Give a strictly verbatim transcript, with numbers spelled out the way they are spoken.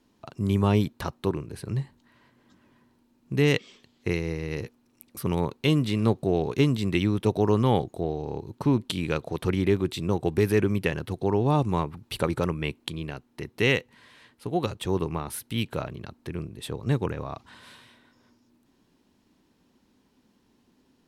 にまい立っとるんですよね。で、えー、そのエンジンのこうエンジンでいうところのこう空気がこう取り入れ口のこうベゼルみたいなところはまあピカピカのメッキになってて、そこがちょうどまあスピーカーになってるんでしょうね、これは。